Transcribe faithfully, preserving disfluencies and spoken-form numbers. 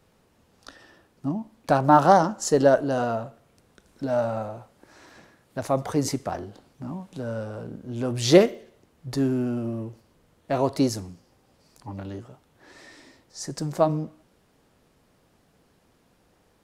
Non? Tamara, c'est la, la, la, la femme principale, l'objet de l'érotisme dans le livre. C'est une femme